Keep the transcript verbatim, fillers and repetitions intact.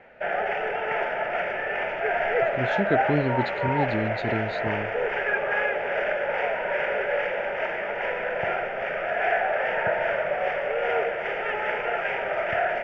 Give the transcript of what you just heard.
Включи какую-нибудь комедию интересную.